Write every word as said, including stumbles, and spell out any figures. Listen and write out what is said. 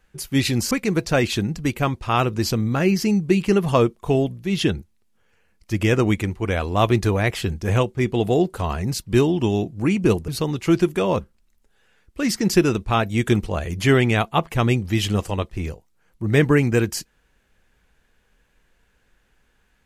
It's Vision's quick invitation to become part of this amazing beacon of hope called Vision. Together we can put our love into action to help people of all kinds build or rebuild this on the truth of God. Please consider the part you can play during our upcoming Visionathon appeal, remembering that it's